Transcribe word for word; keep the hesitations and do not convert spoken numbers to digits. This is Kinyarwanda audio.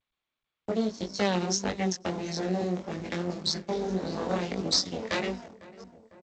Muri iki cyaha Sergeant Kabuye n'umwe babiri bavuze ko nk'umuntu wabaye umusirikare